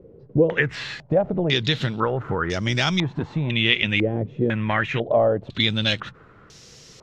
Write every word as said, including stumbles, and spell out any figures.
Well, it's definitely a different role for you. I mean, I'm used to seeing you in the action, martial arts, being the next